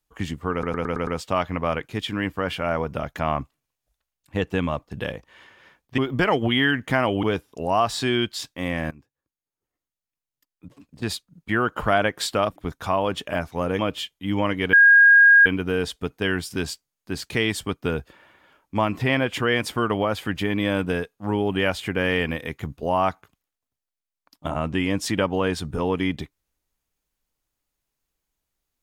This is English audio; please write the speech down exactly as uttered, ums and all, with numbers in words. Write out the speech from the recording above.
because you've heard us talking about it, kitchen refresh iowa dot com. Hit them up today. It's been a weird kind of with lawsuits and just bureaucratic stuff with college athletics. How much you want to get into this, but there's this this case with the Montana transfer to West Virginia that ruled yesterday, and it, it could block uh, the N C double A's ability to